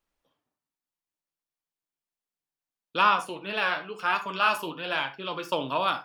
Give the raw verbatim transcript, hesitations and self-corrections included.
ล่าสุดนี่แหละ ลูกค้าคนล่าสุดนี่แหละ ที่เราไปส่งเขาอะ